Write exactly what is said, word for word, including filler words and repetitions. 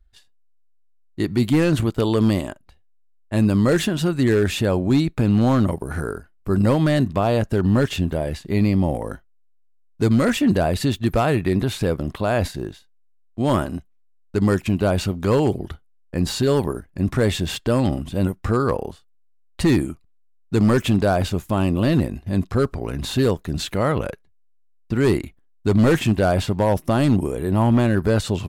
It begins with a lament. And the merchants of the earth shall weep and mourn over her, for no man buyeth their merchandise any more. The merchandise is divided into seven classes. One, the merchandise of gold, and silver, and precious stones, and of pearls. Two, the merchandise of fine linen, and purple, and silk, and scarlet. Three, the merchandise of all fine wood, and all manner vessels